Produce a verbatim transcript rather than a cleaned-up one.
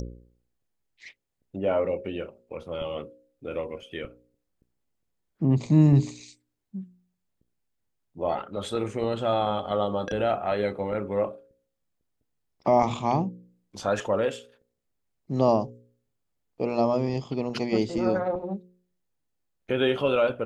Ya, bro, pillo. Pues nada, man. De locos, tío. Ujú. Buah, nosotros fuimos a, a la Matera ahí a comer, bro. Ajá. ¿Sabes cuál es? No, pero la mami me dijo que nunca había ido. ¿Qué te dijo otra vez?